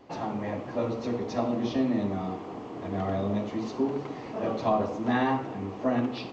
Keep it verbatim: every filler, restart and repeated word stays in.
Time we had closed circuit television in, uh, in our elementary schools that taught us math and French.